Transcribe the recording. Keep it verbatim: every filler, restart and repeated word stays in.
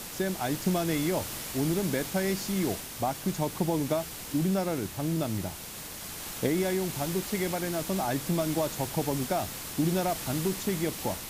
샘 알트만에 이어 오늘은 메타의 씨이오 마크 저커버그가 우리나라를 방문합니다. 에이아이용 반도체 개발에 나선 알트만과 저커버그가 우리나라 반도체 기업과